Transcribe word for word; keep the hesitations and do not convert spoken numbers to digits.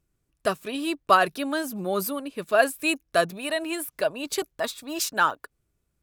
تفریحی پارکہ منٛز موزون حفاظتی تدبیرن ہنٛز کمی چھےٚ تشویشناک۔